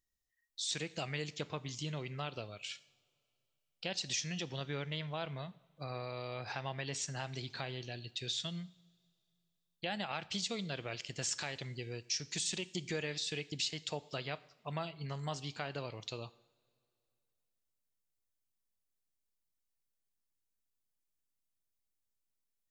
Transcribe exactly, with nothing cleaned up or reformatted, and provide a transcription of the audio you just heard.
Sürekli amelelik yapabildiğin oyunlar da var. Gerçi düşününce buna bir örneğin var mı? Ee, hem amelesin hem de hikaye ilerletiyorsun. Yani R P G oyunları belki de Skyrim gibi. Çünkü sürekli görev, sürekli bir şey topla yap ama inanılmaz bir hikaye de var ortada.